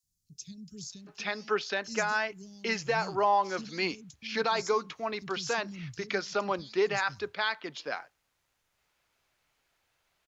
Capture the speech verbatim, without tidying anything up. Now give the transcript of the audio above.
ten percent guy, is that wrong of me? Should I go twenty percent because someone did have to package that?